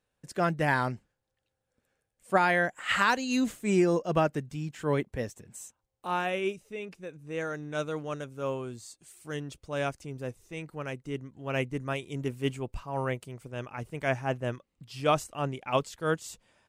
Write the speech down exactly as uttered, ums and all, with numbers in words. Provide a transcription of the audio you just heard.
It's gone down. Fryer, how do you feel about the Detroit Pistons? I think that they're another one of those fringe playoff teams. I think when I did when I did my individual power ranking for them, I think I had them just on the outskirts.